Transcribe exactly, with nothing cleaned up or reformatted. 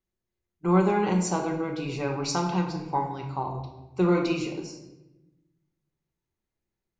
Northern and Southern Rhodesia were sometimes informally called "the Rhodesias".